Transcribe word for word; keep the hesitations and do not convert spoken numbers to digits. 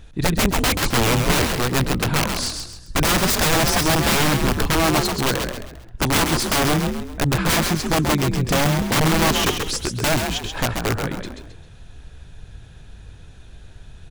It had been quite clear when they entered the house, but now the sky settled down into a colourless grey, the light was falling, and the house was rumbling into dim, ominous ships that vanished half their height.